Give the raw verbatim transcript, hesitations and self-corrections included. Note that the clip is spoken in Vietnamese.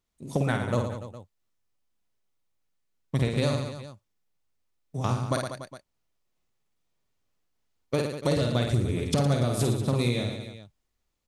cũng không làm được đâu. Mày thấy thế không? Wow, vậy bây, bây giờ mày thử cho mày vào rừng xong thì